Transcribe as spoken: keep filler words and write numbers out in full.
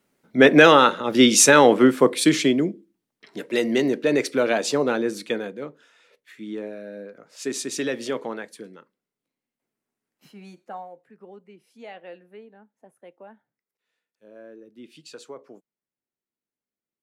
Maintenant, en, en vieillissant, on veut focusser chez nous. Il y a plein de mines, il y a plein d'explorations dans l'Est du Canada. Puis, euh, c'est, c'est, c'est la vision qu'on a actuellement. Puis, ton plus gros défi à relever, là, ça serait quoi? Euh, le défi que ce soit pour